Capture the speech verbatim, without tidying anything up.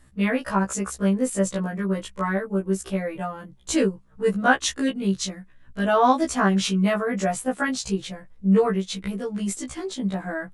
Mary Cox explained the system under which Briarwood was carried on, too, with much good nature, but all the time she never addressed the French teacher, nor did she pay the least attention to her.